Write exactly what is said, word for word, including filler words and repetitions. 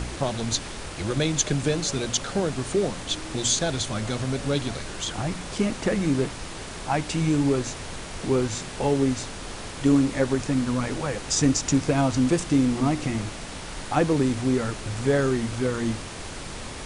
problems, he remains convinced that its current reforms will satisfy government regulators. I can't tell you that I T U was, was always doing everything the right way. Since two thousand fifteen, when I came, I believe we are very, very